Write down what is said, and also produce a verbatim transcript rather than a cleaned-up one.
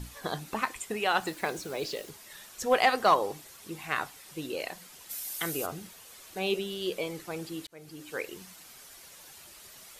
back to the art of transformation. So whatever goal you have for the year and beyond, maybe in twenty twenty-three,